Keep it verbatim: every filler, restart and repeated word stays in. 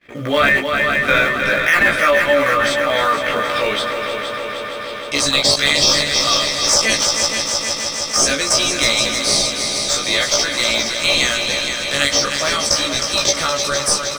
What the, the N F L owners are proposing is an expansion of the schedule. seventeen games, so the extra game and an extra playoff team in each conference.